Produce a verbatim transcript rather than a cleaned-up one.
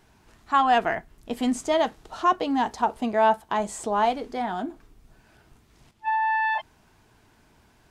However, if instead of popping that top finger off, I slide it down,